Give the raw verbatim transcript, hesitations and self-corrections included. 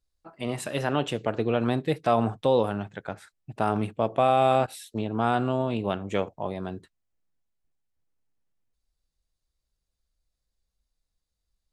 En esa, esa noche particularmente estábamos todos en nuestra casa. Estaban mis papás, mi hermano y bueno, yo, obviamente.